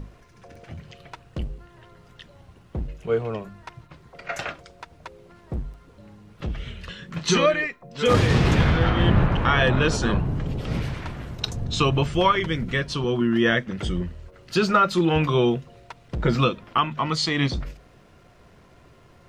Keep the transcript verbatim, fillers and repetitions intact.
Wait, hold on. Jordan, Jordan. Alright, listen. So before I even get to what we're reacting to, just not too long ago, cause look, I'm I'm gonna say this.